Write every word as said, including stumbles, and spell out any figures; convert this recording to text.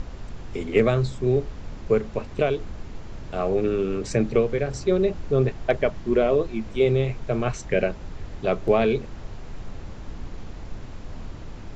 que llevan su cuerpo astral a un centro de operaciones donde está capturado y tiene esta máscara, la cual